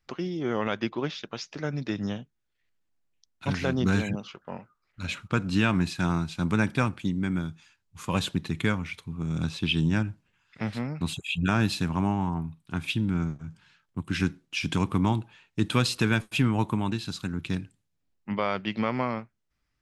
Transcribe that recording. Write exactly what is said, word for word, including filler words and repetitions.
prix, euh, on l'a décoré, je sais pas si c'était l'année dernière. Ah, Entre je, l'année bah, je, dernière, je sais pas. bah, je peux pas te dire, mais c'est un, c'est un bon acteur. Et puis même euh, Forest Whitaker, je trouve euh, assez génial Mhm. dans ce film-là. Et c'est vraiment un, un film euh, donc je, je te recommande. Et toi, si tu avais un film à me recommander, ça serait lequel? Bah, Big Mama, hein.